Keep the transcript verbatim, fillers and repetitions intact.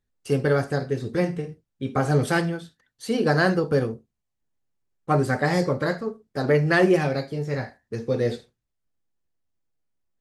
siempre va a estar de suplente y pasan los años, sí, ganando, pero cuando sacas el contrato, tal vez nadie sabrá quién será después de eso.